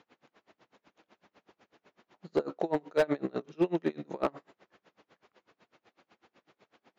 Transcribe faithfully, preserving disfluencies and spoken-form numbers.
Закон каменных джунглей два.